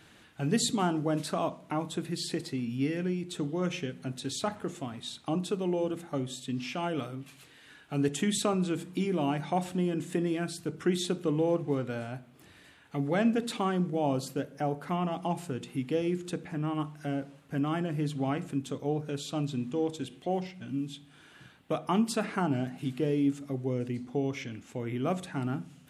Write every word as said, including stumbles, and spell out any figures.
And this man went up out of his city yearly to worship and to sacrifice unto the Lord of hosts in Shiloh. And the two sons of Eli, Hophni and Phinehas, the priests of the Lord, were there. And when the time was that Elkanah offered, he gave to Peninnah his wife and to all her sons and daughters portions. But unto Hannah he gave a worthy portion, for he loved Hannah,